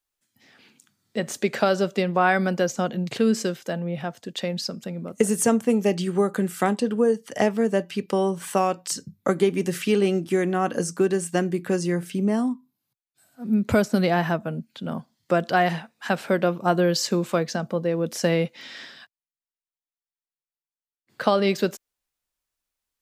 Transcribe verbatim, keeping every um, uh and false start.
it's because of the environment that's not inclusive, then we have to change something about that. Is it something that you were confronted with ever, that people thought or gave you the feeling you're not as good as them because you're female? Um, personally, I haven't, no. But I have heard of others who, for example, they would say, colleagues would